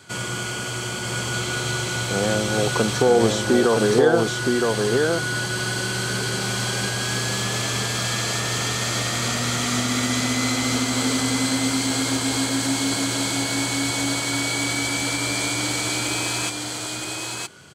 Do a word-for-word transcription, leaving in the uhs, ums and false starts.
And we'll control and the speed we'll over control here. The speed over here.